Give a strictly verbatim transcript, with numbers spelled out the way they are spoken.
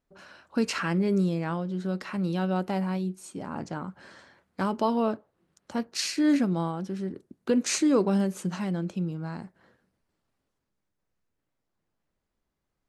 会缠着你，然后就说看你要不要带他一起啊，这样。然后包括他吃什么，就是跟吃有关的词，他也能听明白。